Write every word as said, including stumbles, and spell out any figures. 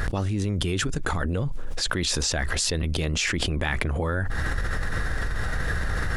While he's engaged with the cardinal, screeched the sacristan again, shrieking back in horror.